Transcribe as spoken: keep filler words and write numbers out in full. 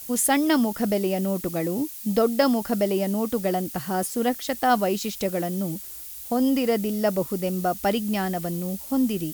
ಸಣ್ಣ ಮುಖಬೆಲೆಯ ನೋಟುಗಳು ದೊಡ್ಡ ಮುಖಬೆಲೆಯ ನೋಟುಗಳಂತಹ ಸುರಕ್ಷತಾ ವೈಶಿಷ್ಟ್ಯಗಳನ್ನು ಹೊಂದಿರದಿಲ್ಲಬಹುದೆಂಬ ಪರಿಜ್ಞಾನವನ್ನು ಹೊಂದಿರಿ.